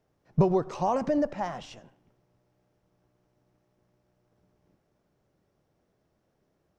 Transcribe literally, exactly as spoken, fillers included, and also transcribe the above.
But we're caught up in the passion.